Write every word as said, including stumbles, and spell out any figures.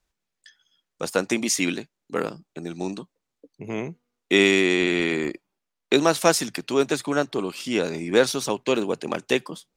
bastante invisible, ¿verdad? En el mundo. Uh-huh. Eh, es más fácil que tú entres con una antología de diversos autores guatemaltecos